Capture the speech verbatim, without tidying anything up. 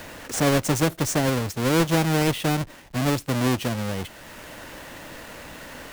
So it's as if to say there's the old generation and there's the new generation.